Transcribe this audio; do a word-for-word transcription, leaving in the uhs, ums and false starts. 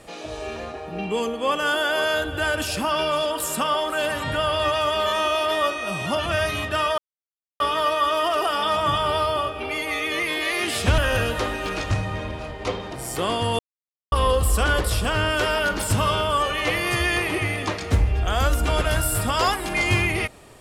بلبلن در شاخسار گل هویدا میشه زاست شمساری از گلستان می